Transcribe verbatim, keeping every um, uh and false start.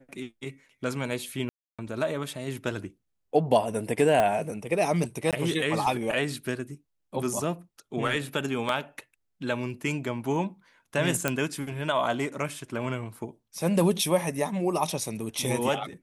ايه لازم نعيش فيه ده؟ لا يا باشا، عيش بلدي. اوبا، ده انت كده ده انت كده يا عم، انت كده عيش تخش في عيش ملعبي بقى. عيش بلدي. اوبا. بالظبط، مم. وعيش بلدي ومعاك ليمونتين جنبهم. تعمل مم. سندوتش من هنا وعليه رشة ليمونة من فوق. سندوتش واحد يا عم، قول عشر سندوتشات يا عم. وودي